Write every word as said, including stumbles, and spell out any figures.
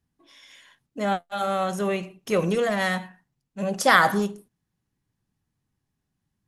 Ờ, rồi kiểu như là ừ, chả thì